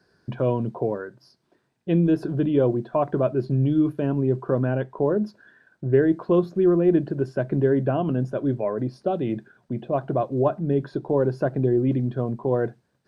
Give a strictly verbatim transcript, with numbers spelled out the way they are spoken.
tone chords. In this video, we talked about this new family of chromatic chords, very closely related to the secondary dominants that we've already studied. We talked about what makes a chord a secondary leading tone chord,